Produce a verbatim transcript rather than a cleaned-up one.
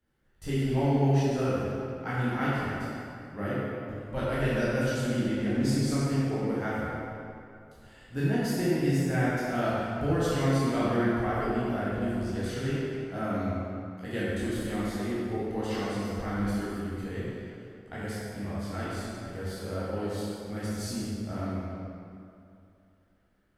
taking all emotions out of it. I mean, I can't, right? But again, that, that's just me. Maybe I'm missing something or what have you. The next thing is that uh, Boris Johnson got married privately. I believe it was yesterday. Um, again, to his fiancée. Boris Johnson is the Prime Minister of the U K. I guess, you know, that's nice. I guess uh, always nice to see. Um,